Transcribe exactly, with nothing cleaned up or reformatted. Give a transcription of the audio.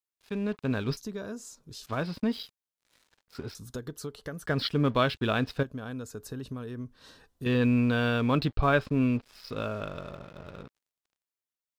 findet, wenn er lustiger ist. Ich weiß es nicht. Es, da gibt es wirklich ganz, ganz schlimme Beispiele. Eins fällt mir ein, das erzähle ich mal eben. In äh, Monty Pythons äh,